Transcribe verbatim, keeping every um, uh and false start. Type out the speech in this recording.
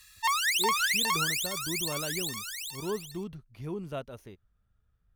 एक शिरढोणचा दूधवाला येऊन रोज दूध घेऊन जात असे.